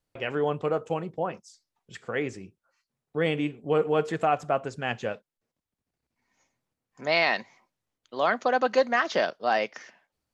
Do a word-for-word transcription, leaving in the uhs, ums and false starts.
Like everyone put up twenty points. It was crazy. Randy, what, what's your thoughts about this matchup? Man, Lauren put up a good matchup. Like,